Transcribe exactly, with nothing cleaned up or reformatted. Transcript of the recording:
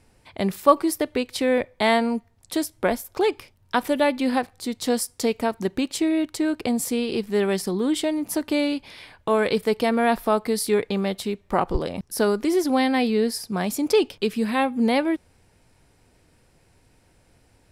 and focus the picture and just press click. After that, you have to just take out the picture you took and see if the resolution is okay or if the camera focuses your image properly. So this is when I use my Cintiq. If you have never